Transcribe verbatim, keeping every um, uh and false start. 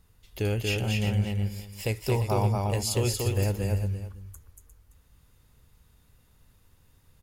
durch einen Vektorraum erzeugt werden.